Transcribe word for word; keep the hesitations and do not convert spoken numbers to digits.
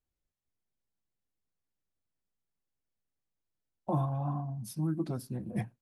ああ、そういうことですね。